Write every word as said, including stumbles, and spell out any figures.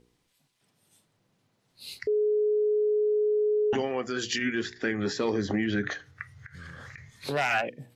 Going with this Judas thing to sell his music. Right.